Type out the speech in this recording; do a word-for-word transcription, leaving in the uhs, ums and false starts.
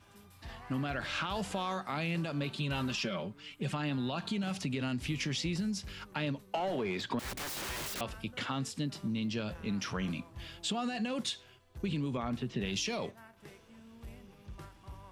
No matter how far I end up making on the show, if I am lucky enough to get on future seasons, I am always going to make myself a constant ninja in training. So on that note, we can move on to today's show.